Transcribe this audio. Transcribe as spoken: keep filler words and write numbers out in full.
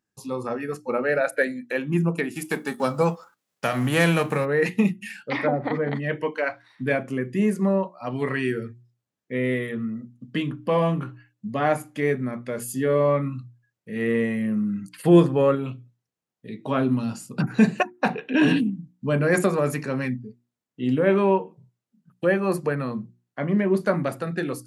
los habidos por haber, hasta el mismo que dijiste, taekwondo, también lo probé. O sea, tuve mi época de atletismo, aburrido. Eh, ping pong, básquet, natación, eh, fútbol, eh, ¿cuál más? Bueno, estos básicamente. Y luego, juegos, bueno, a mí me gustan bastante los